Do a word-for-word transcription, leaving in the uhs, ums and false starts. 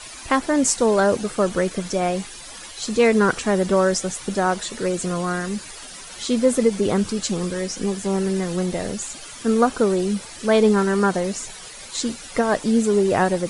Catherine stole out before break of day. She dared not try the doors lest the dog should raise an alarm. She visited the empty chambers and examined their windows, and luckily, lighting on her mother's, she got easily out of its